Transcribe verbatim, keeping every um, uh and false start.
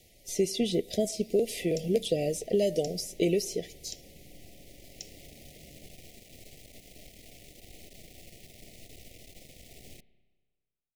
Ses sujets principaux furent le jazz, la danse et le cirque.